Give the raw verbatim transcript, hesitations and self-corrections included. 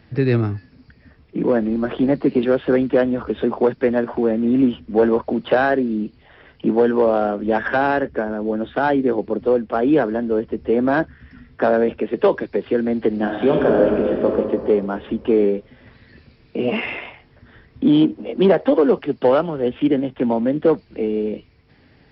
este tema. Y bueno, imagínate que yo hace veinte años que soy juez penal juvenil y vuelvo a escuchar y, y vuelvo a viajar a Buenos Aires o por todo el país hablando de este tema cada vez que se toca, especialmente en Nación, cada vez que se toca este tema. Así que, eh, y mira, todo lo que podamos decir en este momento, eh,